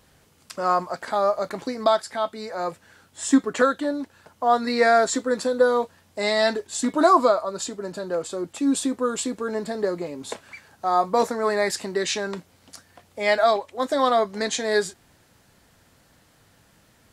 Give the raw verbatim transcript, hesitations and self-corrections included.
Um, a, co a complete in-box copy of Super Turrican on the uh, Super Nintendo, and Supernova on the Super Nintendo. So two Super, Super Nintendo games. Uh, both in really nice condition. And, oh, one thing I want to mention is